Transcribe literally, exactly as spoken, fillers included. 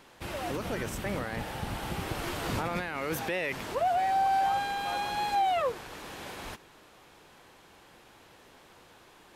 It looked like a stingray. I don't know, it was big. Woo!